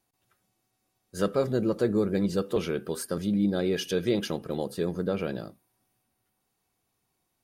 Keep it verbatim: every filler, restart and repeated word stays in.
Zapewne dlatego organizatorzy postawili na jeszcze większą promocję wydarzenia